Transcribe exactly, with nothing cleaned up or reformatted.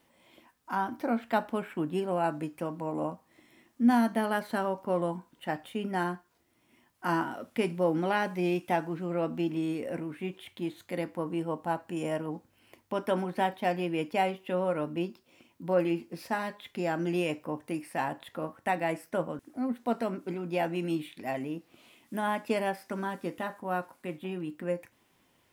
a troška pošudilo, aby to bolo. Nádala sa okolo čačina a keď bol mladý, tak už urobili ružičky z krepového papieru. Potom už začali, viete aj z čoho robiť, boli sáčky a mlieko v tých sáčkoch, tak aj z toho. Už potom ľudia vymýšľali. No a teraz to máte takú, ako keď živý kvet.